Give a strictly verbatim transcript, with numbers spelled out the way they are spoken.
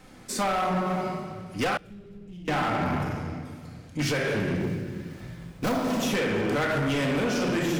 Sam jak Jan i rzekł: Nauczycielu, pragniemy, żebyś